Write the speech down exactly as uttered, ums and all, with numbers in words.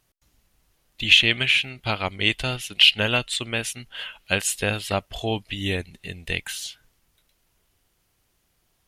Die chemischen Parameter sind schneller zu messen als der Saprobien-Index.